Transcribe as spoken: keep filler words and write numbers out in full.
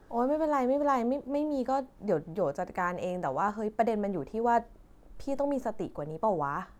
โอ๊ยไม่เป็นไรไม่เป็นไรไม่ไม่มีก็เดี๋ยวเดี๋ยวจัดการเองแต่ว่าเฮ้ยประเด็นมันอยู่ที่ว่าพี่ต้องมีสติกว่านี้เปล่าวะ